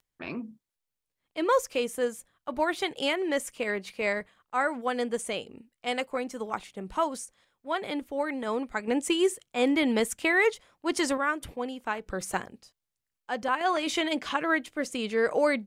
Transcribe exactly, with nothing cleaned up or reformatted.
In most cases, abortion and miscarriage care are one and the same, and according to the Washington Post, one in four known pregnancies end in miscarriage, which is around twenty-five percent. A dilation and curettage procedure, or